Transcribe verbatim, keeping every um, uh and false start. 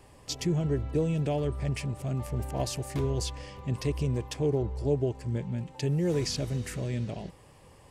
its two hundred billion dollar pension fund from fossil fuels and taking the total global commitment to nearly seven trillion dollars.